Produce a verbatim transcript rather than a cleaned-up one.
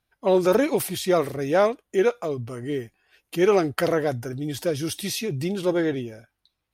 El darrer oficial reial era el veguer, que era l'encarregat d'administrar justícia dins la vegueria.